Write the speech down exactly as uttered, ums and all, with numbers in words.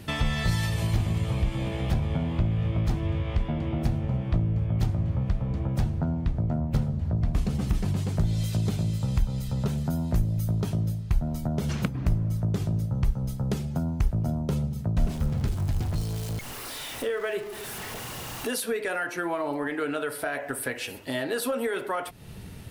Hey everybody, this week on Archery one oh one we're going to do another fact or fiction, and this one here is brought to